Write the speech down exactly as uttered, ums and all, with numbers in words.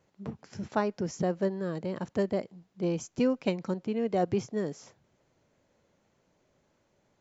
book five to seven lah then after that they still can continue their business